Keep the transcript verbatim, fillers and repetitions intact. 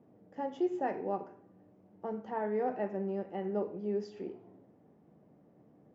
Countryside Walk Ontario Avenue and Loke Yew Street